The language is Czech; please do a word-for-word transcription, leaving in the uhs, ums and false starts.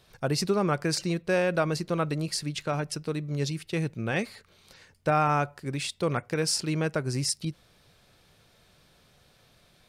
A když si to tam nakreslíte, dáme si to na denních svíčkách, ať se to líp měří v těch dnech, tak když to nakreslíme, tak zjistíte,